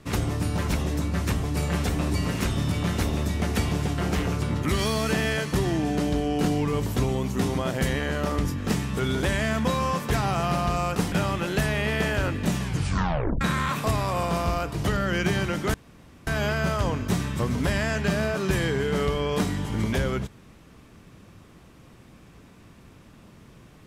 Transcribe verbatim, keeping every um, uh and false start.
Blood and gold are flowing through my hands. The Lamb of God on the land. My heart buried in the ground. A man that lived never.